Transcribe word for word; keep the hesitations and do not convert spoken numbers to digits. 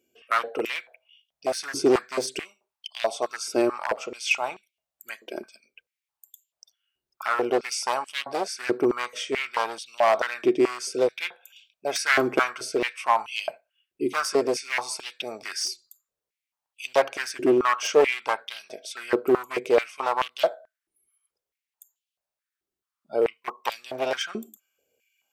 right to left. This is with this two. Also the same option is showing. Make tangent. I will do the same for this. You have to make sure there is no other entity is selected. Let's say I am trying to select from here. You can say this is also selecting this. In that case, it will not show you that tangent. So you have to be careful about that. I will put tangent relation.